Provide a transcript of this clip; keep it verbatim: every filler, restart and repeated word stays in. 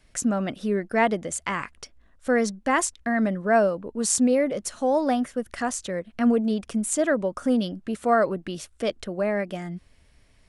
next moment he regretted this act, for his best ermine robe was smeared its whole length with custard and would need considerable cleaning before it would be fit to wear again.